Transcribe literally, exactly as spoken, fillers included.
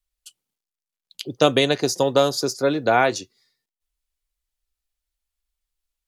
E também na questão da ancestralidade.